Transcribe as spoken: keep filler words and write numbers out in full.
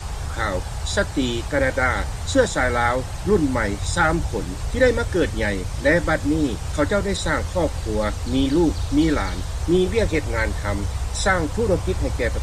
ข่าวสตรีแคนาดาเชื้อสายลาวรุ่นใหม่สามคนที่ได้มาเกิดใหญ่และบัดนี้เขาเจ้าได้สร้างครอบครัวมีลูกมีหลานมีเวียกเฮ็ดงานทำสร้างธุรกิจให้แก่